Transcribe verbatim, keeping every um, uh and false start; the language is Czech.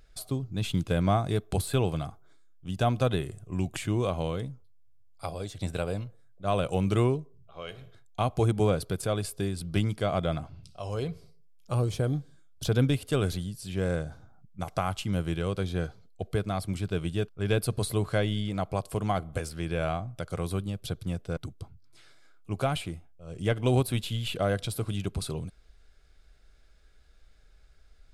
Dnešní téma je posilovna. Vítám tady Lukšu, ahoj. Ahoj, všichni zdravím. Dále Ondru. Ahoj. A pohybové specialisty Zbyňka a Dana. Ahoj. Ahoj všem. Předem bych chtěl říct, že natáčíme video, takže opět nás můžete vidět. Lidé, co poslouchají na platformách bez videa, tak rozhodně přepněte YouTube. Lukáši, jak dlouho cvičíš a jak často chodíš do posilovny?